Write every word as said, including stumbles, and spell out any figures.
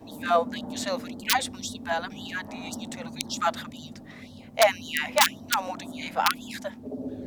wel dat je zelf voor die kruis moest bellen, maar ja, die is natuurlijk in zwart gebied. En ja, ja, nou moet ik je even aanrichten.